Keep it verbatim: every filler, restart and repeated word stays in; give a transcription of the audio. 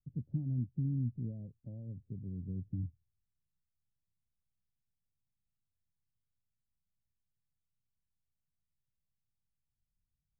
It's a common theme throughout all of civilization.